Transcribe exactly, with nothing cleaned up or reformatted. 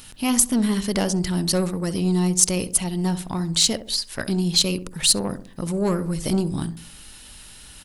He asked them half a dozen times over whether the United States had enough armed ships for any shape or sort of war with anyone.